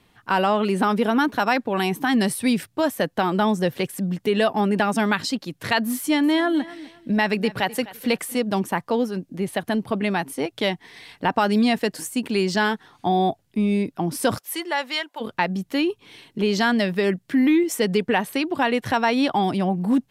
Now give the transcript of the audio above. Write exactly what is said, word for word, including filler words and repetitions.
Alors, les environnements de travail, pour l'instant, ne suivent pas cette tendance de flexibilité-là. On est dans un marché qui est traditionnel, mais avec des pratiques flexibles, donc ça cause des certaines problématiques. La pandémie a fait aussi que les gens ont eu, ont sorti de la ville pour habiter. Les gens ne veulent plus se déplacer pour aller travailler. On, ils ont goûté